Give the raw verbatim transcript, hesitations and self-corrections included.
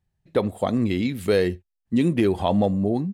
trong khoản nghĩ về những điều họ mong muốn.